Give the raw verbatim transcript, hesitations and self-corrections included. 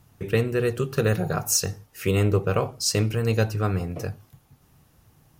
prendere tutte le ragazze, finendo però sempre negativamente.